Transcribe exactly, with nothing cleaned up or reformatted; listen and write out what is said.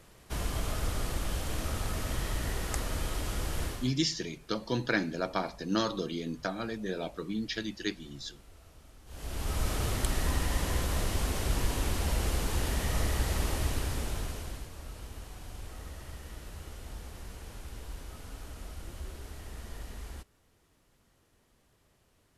Il distretto comprende la parte nord-orientale della provincia di Treviso.